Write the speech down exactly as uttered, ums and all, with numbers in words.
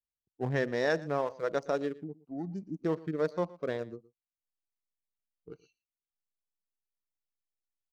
Com remédio, não, você vai gastar dinheiro com tudo e teu filho vai sofrendo. Poxa.